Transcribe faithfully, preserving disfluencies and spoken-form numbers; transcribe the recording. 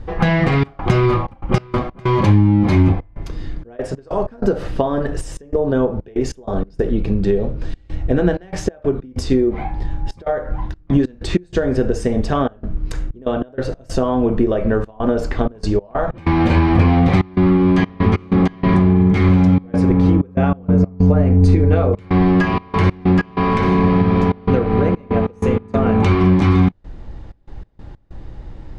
Right? So there's all kinds of fun single note bass lines that you can do. And then the next step would be to start using two strings at the same time. You know, another song would be like Nirvana's Come As You Are. Right, so the key with that one is I'm playing two notes. They're ringing at the same time.